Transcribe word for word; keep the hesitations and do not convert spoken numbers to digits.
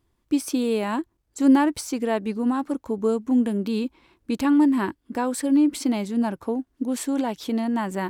पिसिएआ जुनार फिसिग्रा बिगुमाफोरखौबो बुंदों दि बिथांमोनहा गावसोरनि फिसिनाय जुनारखौ गुसु लाखिनो नाजा।